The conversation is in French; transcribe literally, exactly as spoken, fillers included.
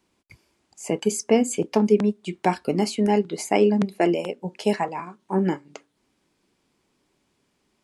Cette espèce est endémique du parc national de Silent Valley au Kerala en Inde.